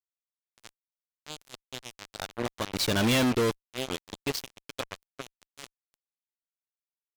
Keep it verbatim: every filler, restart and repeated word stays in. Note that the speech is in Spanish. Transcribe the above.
algunos condicionamientos.